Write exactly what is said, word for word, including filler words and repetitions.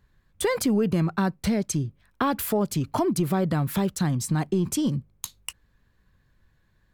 twenty wey dem add thirty, add forty, come divide am five times na eighteen.